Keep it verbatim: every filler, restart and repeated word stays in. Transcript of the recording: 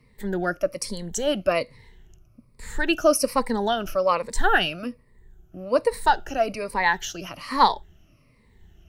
from the work that the team did, but pretty close to fucking alone for a lot of the time. What the fuck could I do if I actually had help?